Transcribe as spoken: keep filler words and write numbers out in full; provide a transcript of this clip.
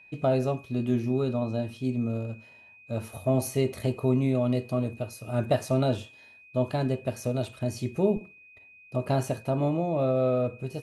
Par exemple, de jouer dans un film euh, euh, français très connu en étant le perso- un personnage, donc un des personnages principaux. Donc à un certain moment, euh, peut-être